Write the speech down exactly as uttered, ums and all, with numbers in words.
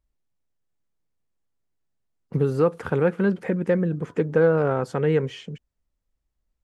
بالظبط، خلي بالك في ناس بتحب تعمل البفتيك ده صينيه، مش مش